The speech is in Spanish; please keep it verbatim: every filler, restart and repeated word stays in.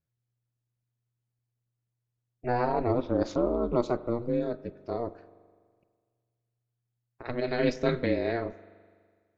Nada, no, yo eso lo saco de un video de TikTok. También he visto el video.